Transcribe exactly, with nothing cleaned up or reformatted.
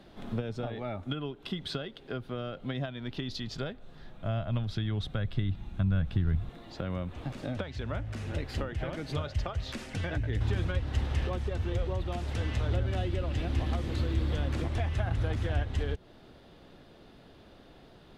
There's a oh, wow. little keepsake of uh, me handing the keys to you today, uh, and obviously your spare key and uh, key ring. So um, yeah. thanks, Imran. Thanks. Very kind. Good nice touch. Thank you. Cheers, mate. Drive carefully. Well done. Let me know how you get on. Yeah. I hope we'll see you again. Take care. Cheers.